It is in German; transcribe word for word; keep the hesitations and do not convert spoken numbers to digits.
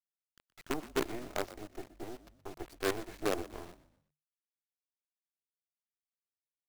stufte ihn als intelligent und extrem geschwärmt ein.